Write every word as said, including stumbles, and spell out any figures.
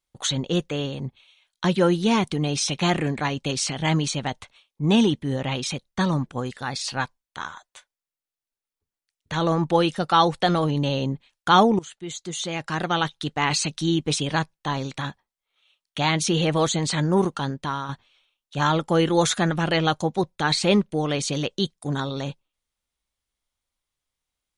eteen ajoi jäätyneissä kärrynraiteissa rämisevät nelipyöräiset talonpoikaisrattaat. Talonpoika kauhtanoineen, kaulus pystyssä ja karvalakki päässä kiipesi rattailta, käänsi hevosensa nurkantaa ja alkoi ruoskan varrella koputtaa sen puoleiselle ikkunalle,